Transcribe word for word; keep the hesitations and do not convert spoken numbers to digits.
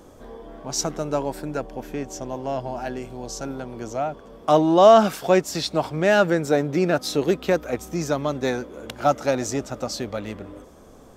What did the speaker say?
Was hat dann daraufhin der Prophet sallallahu alaihi wasallam gesagt? Allah freut sich noch mehr, wenn sein Diener zurückkehrt, als dieser Mann, der gerade realisiert hat, dass er überleben wird.